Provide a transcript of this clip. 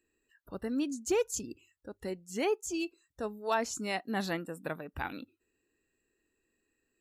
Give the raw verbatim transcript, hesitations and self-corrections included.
Potem mieć dzieci. To te dzieci to właśnie narzędzia zdrowej pełni.